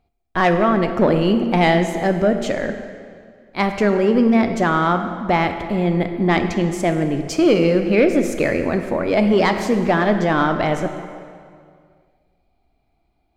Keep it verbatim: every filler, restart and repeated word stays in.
ironically, as a butcher. After leaving that job back in nineteen seventy-two, here's a scary one for you. He actually got a job as a